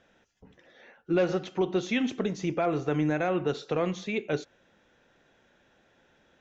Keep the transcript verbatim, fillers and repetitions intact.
Les explotacions principals de mineral d'estronci es